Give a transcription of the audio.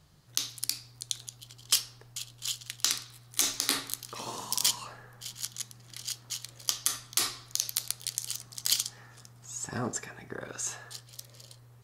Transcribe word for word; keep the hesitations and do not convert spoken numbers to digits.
Sounds kind of gross.